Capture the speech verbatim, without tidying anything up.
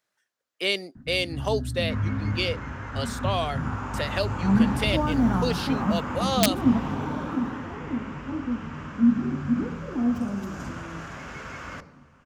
in in hopes that you can get a star to help you contend and push you above.